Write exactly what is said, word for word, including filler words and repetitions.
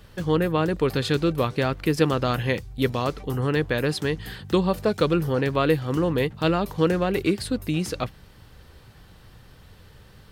होने वाले पुरतशद्दुद वाक़यात के ज़िम्मेदार हैं। ये बात उन्होंने पेरिस में दो हफ्ता कबल होने वाले हमलों में हलाक होने वाले एक सौ तीस